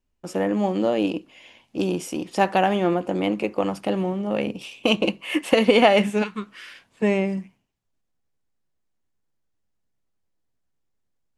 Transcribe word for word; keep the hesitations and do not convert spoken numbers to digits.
conocer el mundo y, y sí, sacar a mi mamá también que conozca el mundo y sería eso. Sí.